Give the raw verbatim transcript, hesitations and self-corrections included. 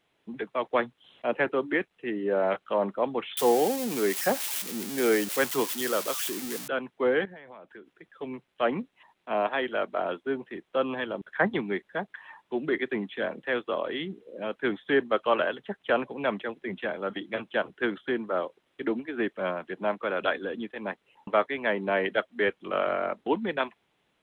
được bao quanh. À, theo tôi biết thì à, còn có một số người khác, những người quen thuộc như là bác sĩ Nguyễn Đan Quế hay Hòa thượng Thích Không Tánh, à, hay là bà Dương Thị Tân hay là khá nhiều người khác cũng bị cái tình trạng theo dõi à, thường xuyên, và có lẽ là chắc chắn cũng nằm trong tình trạng là bị ngăn chặn thường xuyên vào cái đúng cái dịp à, Việt Nam coi là đại lễ như thế này. Vào cái ngày này, đặc biệt là bốn mươi năm